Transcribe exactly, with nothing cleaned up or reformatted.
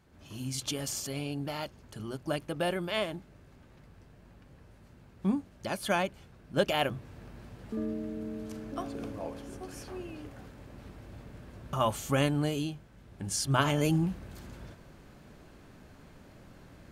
He's just saying that to look like the better man. Hmm? That's right. Look at him. Oh, so sweet. All friendly and smiling.